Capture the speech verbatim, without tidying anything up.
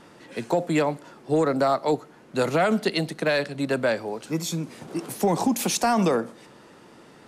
In Koppian horen daar ook de ruimte in te krijgen die daarbij hoort. Dit is een, voor een goed verstaander